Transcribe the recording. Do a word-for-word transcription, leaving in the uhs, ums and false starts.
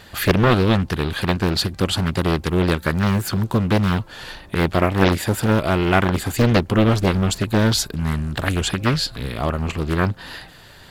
firmado entre el gerente del sector sanitario de Teruel y Alcañiz un convenio eh, para realizar la realización de pruebas diagnósticas en rayos X, eh, ahora nos lo dirán,